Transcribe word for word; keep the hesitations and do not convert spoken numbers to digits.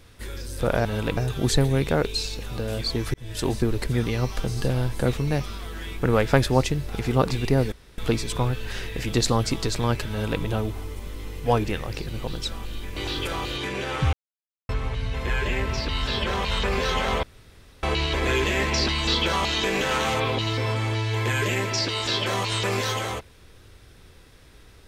But uh, we'll see where it goes, and uh, see if we can sort of build a community up and uh, go from there. But anyway, thanks for watching. If you liked this video, then please subscribe. If you disliked it, dislike, and uh, let me know why you didn't like it in the comments.